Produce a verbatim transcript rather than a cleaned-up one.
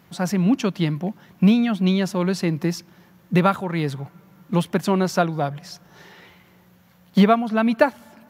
hace mucho tiempo, niños, niñas, adolescentes de bajo riesgo, las personas saludables. Llevamos la mitad,